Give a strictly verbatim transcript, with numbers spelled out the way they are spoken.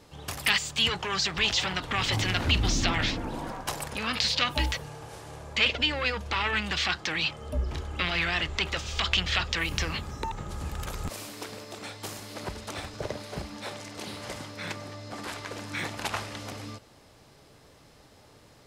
Castile grows rich from the profits and the people starve. You want to stop it? Take the oil powering the factory. And while you're at it, take the fucking factory too.